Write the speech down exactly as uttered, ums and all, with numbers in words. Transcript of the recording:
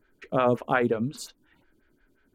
of items